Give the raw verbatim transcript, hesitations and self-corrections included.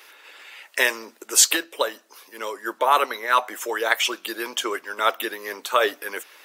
And the skid plate, you know, you're bottoming out before you actually get into it. You're not getting in tight. And if